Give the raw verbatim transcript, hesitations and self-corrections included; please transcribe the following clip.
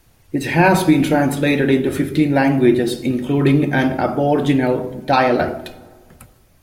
It has been translated into fifteen languages including an Aboriginal dialect.